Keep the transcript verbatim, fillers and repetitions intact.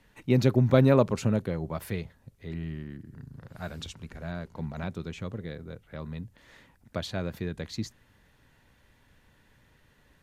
I ens acompanya la persona que ho va fer. Ell ara ens explicarà com va anar tot això, perquè realment passar de fer de taxista